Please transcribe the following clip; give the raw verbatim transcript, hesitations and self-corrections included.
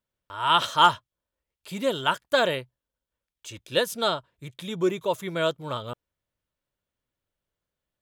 आहा! कितें लागता रे. चिंतलेंच ना इतली बरी कॉफी मेळत म्हूण हांगां.